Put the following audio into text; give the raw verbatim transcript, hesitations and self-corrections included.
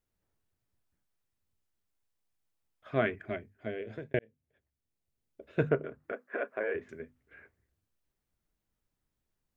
はい、はい、はい、はい。早いですね。